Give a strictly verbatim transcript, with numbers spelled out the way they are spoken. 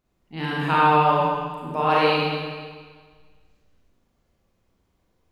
and how the body